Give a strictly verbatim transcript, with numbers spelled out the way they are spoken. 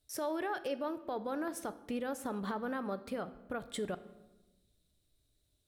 ସୌର ଏବଂ ପବନ ଶକ୍ତିର ସମ୍ଭାବନା ମଧ୍ୟ ପ୍ରଚୁର।